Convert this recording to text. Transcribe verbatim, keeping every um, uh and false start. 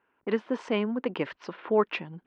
It is the same with the gifts of fortune.